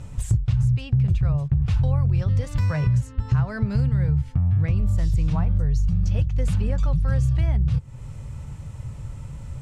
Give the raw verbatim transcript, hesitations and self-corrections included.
speed control, four-wheel disc brakes, power moonroof, rain-sensing wipers. Take this vehicle for a spin.